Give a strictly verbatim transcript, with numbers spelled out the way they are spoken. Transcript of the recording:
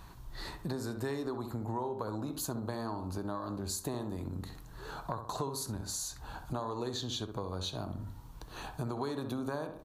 It is a day that we can grow by leaps and bounds in our understanding, our closeness, and our relationship of Hashem. And the way to do that